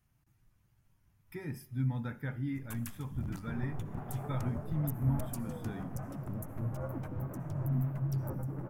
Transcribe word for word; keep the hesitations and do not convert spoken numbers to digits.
Qu'est-ce ? demanda Carrier à une sorte de valet qui parut timidement sur le seuil.